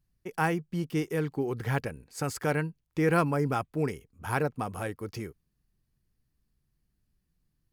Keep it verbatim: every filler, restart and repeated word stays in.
एआइपिकेएलको उद्घाटन संस्करण तेह्र मईमा पुणे, भारतमा भएको थियो।